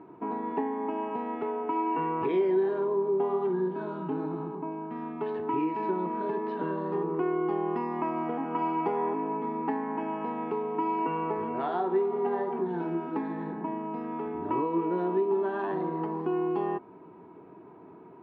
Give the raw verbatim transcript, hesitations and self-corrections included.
And I wanted her love, just a piece of her time. Loving right now and then, no loving life.